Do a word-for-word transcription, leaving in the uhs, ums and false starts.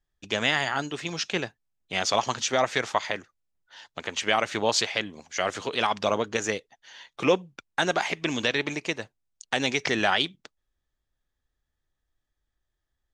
الجماعي عنده فيه مشكله. يعني صلاح ما كانش بيعرف يرفع حلو، ما كانش بيعرف يباصي حلو، مش عارف يخ- يلعب ضربات جزاء. كلوب، انا بحب المدرب اللي كده. انا جيت للعيب.